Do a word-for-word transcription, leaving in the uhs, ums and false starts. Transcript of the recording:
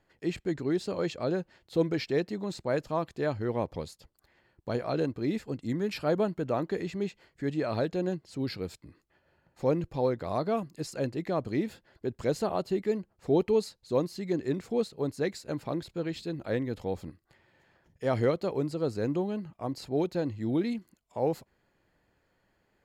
Ich begrüße euch alle zum Bestätigungsbeitrag der Hörerpost. Bei allen Brief- und E-Mail-Schreibern bedanke ich mich für die erhaltenen Zuschriften. Von Paul Gager ist ein dicker Brief mit Presseartikeln, Fotos, sonstigen Infos und sechs Empfangsberichten eingetroffen. Er hörte unsere Sendungen am zweiten Juli auf